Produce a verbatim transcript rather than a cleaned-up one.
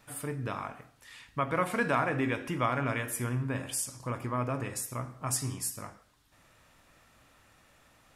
raffreddare. Ma per raffreddare devi attivare la reazione inversa, quella che va da destra a sinistra.